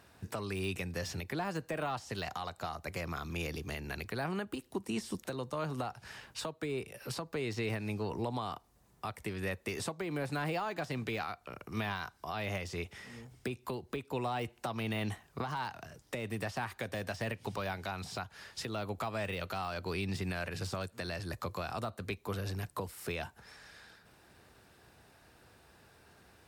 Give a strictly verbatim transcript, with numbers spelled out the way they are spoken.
nyt on liikenteessä, niin kyllähän se terassille alkaa tekemään mieli mennä. Niin kyllähän semmoinen pikku tissuttelu toisaalta sopii, sopii siihen niin kuin loma-aktiviteettiin. Sopii myös näihin aikaisimpiin meidän aiheisiin. Mm. Pikku, pikku laittaminen. Vähän teet niitä sähkötöitä serkkupojan kanssa. Silloin joku kaveri, joka on joku insinööri, se soittelee sille koko ajan. Otatte pikkusen sinne koffia.